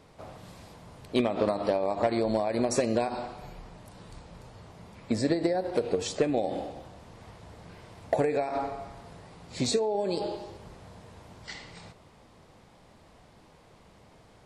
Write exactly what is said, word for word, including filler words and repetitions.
今となっては分かりようもありませんが、いずれであったとしてもこれが非常に